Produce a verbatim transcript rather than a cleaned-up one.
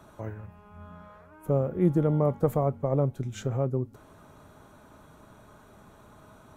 فإيدي لما ارتفعت بعلامة الشهادة